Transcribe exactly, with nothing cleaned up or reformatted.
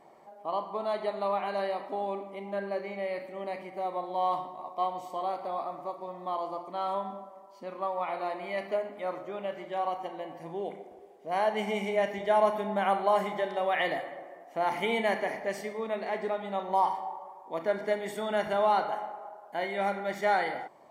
فربنا جل وعلا يقول: إن الذين يتلون كتاب الله وأقاموا الصلاة وأنفقوا مما رزقناهم سرا وعلانية يرجون تجارة لن تبور. فهذه هي تجارة مع الله جل وعلا، فحين تحتسبون الأجر من الله وتلتمسون ثوابه أيها المشايخ